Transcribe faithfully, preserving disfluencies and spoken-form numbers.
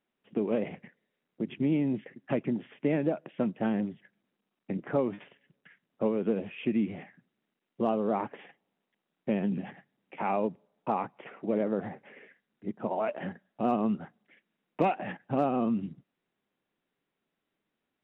It's the way, which means I can stand up sometimes and coast over the shitty lava rocks and cow-pocked, whatever you call it. Um, but um,